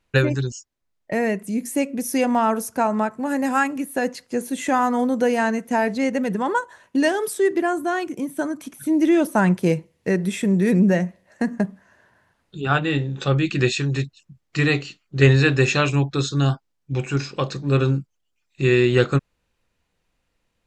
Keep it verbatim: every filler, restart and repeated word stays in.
Verebiliriz. Evet, yüksek bir suya maruz kalmak mı? Hani hangisi açıkçası şu an onu da yani tercih edemedim ama lağım suyu biraz daha insanı tiksindiriyor sanki e, düşündüğünde. Yani tabii ki de şimdi direkt denize deşarj noktasına bu tür atıkların e, yakın